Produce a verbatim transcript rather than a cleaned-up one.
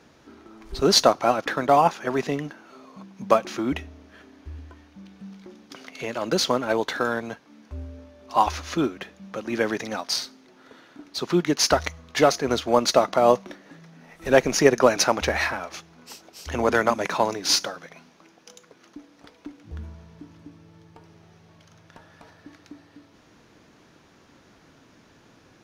So this stockpile, I've turned off everything but food. And on this one, I will turn off food, but leave everything else. So food gets stuck just in this one stockpile, and I can see at a glance how much I have, and whether or not my colony is starving.